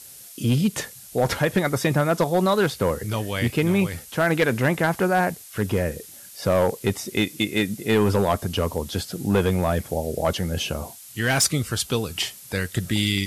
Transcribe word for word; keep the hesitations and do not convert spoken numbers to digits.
eat while typing at the same time, that's a whole nother story. No way. You kidding no me? Way. Trying to get a drink after that? Forget it. So it's it, it it was a lot to juggle, just living life while watching this show. You're asking for spillage. There could be